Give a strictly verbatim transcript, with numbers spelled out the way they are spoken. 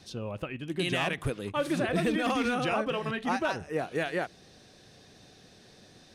So I thought you did a good Inadequately. job. Inadequately. I was going to say, I thought you did no, a decent no, job, I, but I want to make you do better. I, I, yeah, yeah, yeah.